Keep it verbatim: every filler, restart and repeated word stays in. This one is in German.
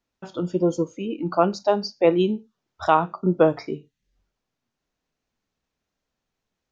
und Philosophie in Konstanz, Berlin, Prag und Berkeley.